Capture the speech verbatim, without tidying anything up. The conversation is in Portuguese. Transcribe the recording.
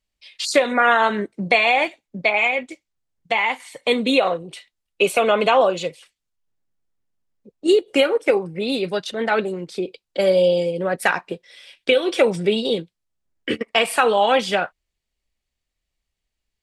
Chama Bed, Bed, Bath and Beyond. Esse é o nome da loja. E pelo que eu vi, vou te mandar o link, é, no WhatsApp. Pelo que eu vi, essa loja